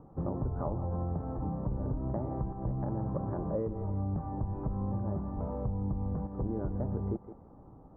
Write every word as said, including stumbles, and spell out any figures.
nổ xuất khẩu cá khả năng vận hành êm này cũng như là các vị trí